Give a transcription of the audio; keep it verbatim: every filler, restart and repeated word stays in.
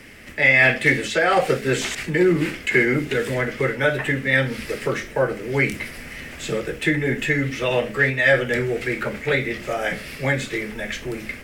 And to the south of this new tube, they're going to put another tube in the first part of the week. So the two new tubes on Green Avenue will be completed by Wednesday of next week.